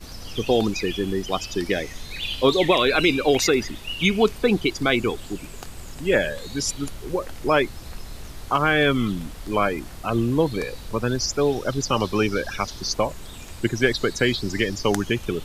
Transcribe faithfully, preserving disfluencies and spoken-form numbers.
performances in these last two games. Or, well, I mean, all season. You would think it's made up, wouldn't you? Yeah, this, this what like I am like I love it, but then it's still every time I believe it, it has to stop because the expectations are getting so ridiculous.